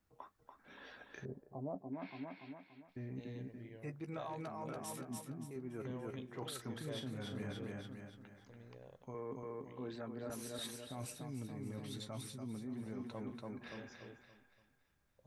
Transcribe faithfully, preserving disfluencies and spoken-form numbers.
Ama ama ama ama ama e, Bilmiyorum. tedbirini Ben aldın mı aldın diyebiliyorum. Çok sıkıntı yaşamıyorum yani yani yani. ya O, o, o yüzden biraz şanslıyım mı diyeyim yoksa şanssız mı diyeyim bilmiyorum. Tam tam tam.